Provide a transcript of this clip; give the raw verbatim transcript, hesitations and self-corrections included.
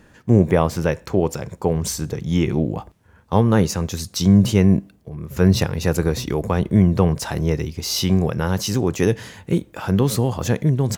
目标是在拓展公司的业务啊。好，那以上就是今天我们分享一下这个有关运动产业的一个新闻啊。其实我觉得，哎，很多时候好像运动产